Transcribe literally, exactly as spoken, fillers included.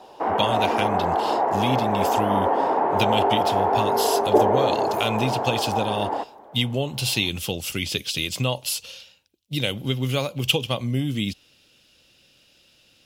by the hand and leading you through the most beautiful parts of the world. And these are places that are you want to see in full three sixty. It's not, you know, we've we've, we've talked about movies.